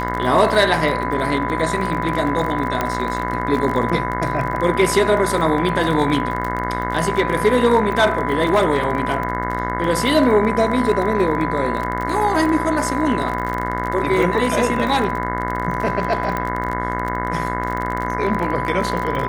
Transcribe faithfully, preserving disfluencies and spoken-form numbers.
La otra de las, de las implicaciones implican dos vomitadas sí o sí. Te explico por qué. Porque si otra persona vomita, yo vomito. Así que prefiero yo vomitar porque ya igual voy a vomitar. Pero si ella me vomita a mí, yo también le vomito a ella. No, es mejor la segunda. Porque nadie se siente mal. Es un poco asqueroso, pero